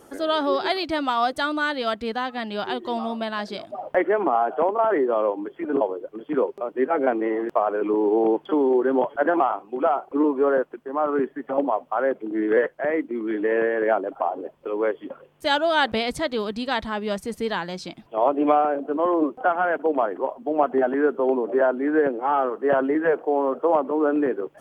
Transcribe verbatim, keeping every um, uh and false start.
ဆိုတော့ဟိုအဲ့ဒီထက်မှာရောចောင်းသားတွေရောဒေသခံတွေရောအကုန်လုံးပဲလားရှင်အဲ့ထက်မှာចောင်းသားတွေတော့မရှိတော့ပဲမရှိတော့ဒေသခံတွေပါတယ်လို့သူတွေပေါ့အဲ့ထက်မှာမူလသူတို့ပြောတဲ့ဒီမှာတို့စစ်ကြောင်းမှာပါတဲ့သူတွေပဲအဲ့ဒီသူတွေလည်းကလည်းပါတယ်ဆိုတော့ပဲရှိတယ်ဆရာတို့ကဘယ်အချက်တွေကိုအဓိကထားပြီးတော့စစ်ဆေးတာလဲရှင်ဟောဒီမှာကျွန်တော်တို့တားထားတဲ့ပုံမှန်တွေပေါ့ပုံမှန်one forty-threeလို့one forty-forty-fiveလို့one forty-forty-sixလို့one forty-forty-sevenလို့